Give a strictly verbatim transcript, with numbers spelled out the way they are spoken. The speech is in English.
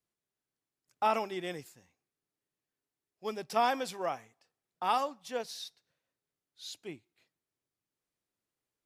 I don't need anything. When the time is right, I'll just speak.